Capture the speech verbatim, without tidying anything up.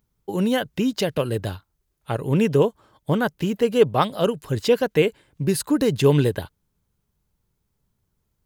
ᱩᱱᱤᱭᱟᱜ ᱛᱤᱭ ᱪᱟᱴᱚᱜ ᱞᱮᱫᱟ ᱟᱨ ᱩᱱᱤ ᱫᱚ ᱚᱱᱟ ᱛᱤ ᱛᱮᱜᱮ ᱵᱟᱝ ᱟᱹᱨᱩᱵ ᱯᱷᱟᱨᱪᱟ ᱠᱟᱛᱮ ᱵᱤᱥᱠᱩᱴᱼᱮ ᱡᱚᱢ ᱞᱮᱫᱟ ᱾